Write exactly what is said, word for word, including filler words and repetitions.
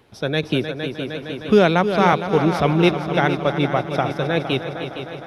ศาสนกิจเพื่อรับทราบผลสำลิดการปฏิบัติศาสนกิจ